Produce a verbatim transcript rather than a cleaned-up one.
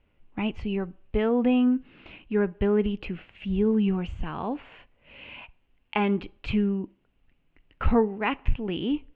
right? So you're building your ability to feel yourself and to correctly